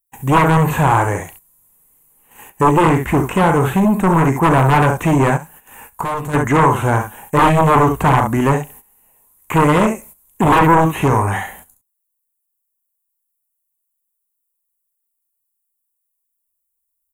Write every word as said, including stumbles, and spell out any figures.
di avanzare ed è il più chiaro sintomo di quella malattia contagiosa e ineluttabile che è l'evoluzione.